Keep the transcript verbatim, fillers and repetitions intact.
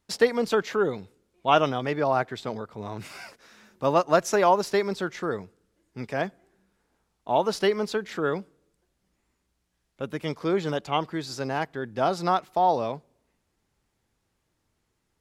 statements are true. Well, I don't know. Maybe all actors don't wear cologne. But let, let's say all the statements are true. Okay? All the statements are true. But the conclusion that Tom Cruise is an actor does not follow